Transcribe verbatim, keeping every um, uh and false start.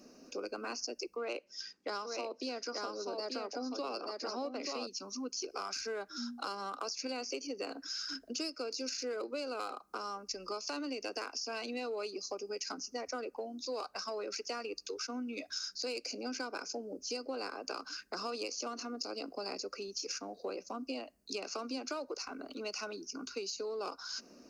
读了个 master degree， 然后毕业之后就在这儿工作了。然后我本身已经入籍了，是呃 Australia citizen。这个就是为了嗯、呃、整个 family 的打算，因为我以后就会长期在这里工作，然后我又是家里的独生女，所以肯定是要把父母接过来的。然后也希望他们早点过来就可以一起生活，也方便也方便照顾他们，因为他们已经退休了。